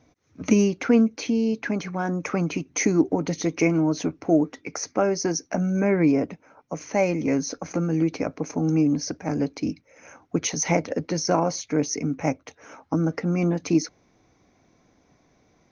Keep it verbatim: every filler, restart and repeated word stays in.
The twenty twenty-one twenty-two Auditor General's report exposes a myriad of failures of the Maluti Upper-Foong municipality, which has had a disastrous impact on the communities